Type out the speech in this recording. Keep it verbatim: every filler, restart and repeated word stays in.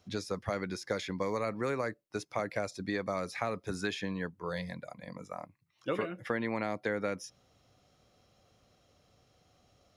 just a private discussion. But what I'd really like this podcast to be about is how to position your brand on Amazon. Okay. For, for anyone out there that's